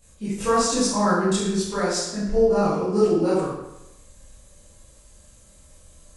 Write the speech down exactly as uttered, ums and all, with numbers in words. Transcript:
He thrust his arm into his breast and pulled out a little lever.